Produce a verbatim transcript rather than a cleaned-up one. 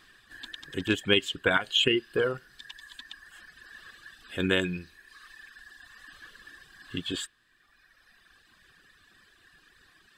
It just makes a bat shape there. And then you just